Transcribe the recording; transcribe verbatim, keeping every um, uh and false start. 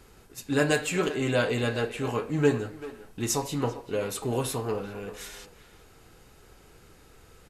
la nature et la, et la nature humaine, les sentiments, la, ce qu'on ressent. Euh,